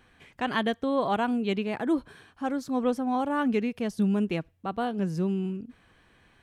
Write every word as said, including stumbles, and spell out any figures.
Kan ada tuh orang jadi kayak aduh harus ngobrol sama orang, jadi kayak zooman tiap apa ngezoom